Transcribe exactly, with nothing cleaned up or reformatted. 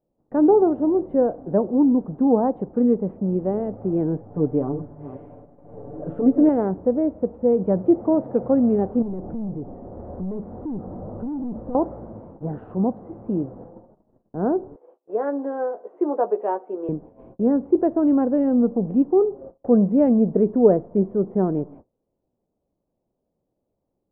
Ka ndodhur për shembull që dhe unë nuk dua që prindërit e fëmijëve të jenë në studio. Shumicën e rasteve, sepse gjatë gjithë kohës kërkojnë miratimin e prindit. Me sy, prindrit sot janë shumë obsesiv. Ë? Janë, si mund ta bëj krahasimin? Janë si personi marrëdhënie me publikun kur nxjerr një drejtues të institucionit.